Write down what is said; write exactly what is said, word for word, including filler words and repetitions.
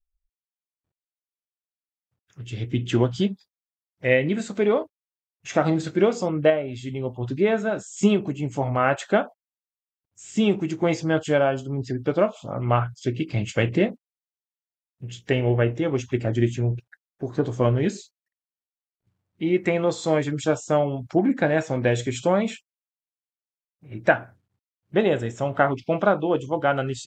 A gente repetiu aqui. É, nível superior. Os carros de nível superior são dez de língua portuguesa, cinco de informática, cinco de conhecimentos gerais do município de Petrópolis. Marca isso aqui que a gente vai ter. A gente tem ou vai ter, eu vou explicar direitinho por que eu estou falando isso. E tem noções de administração pública, né? São dez questões. Eita, beleza, isso é um cargo de comprador, advogado,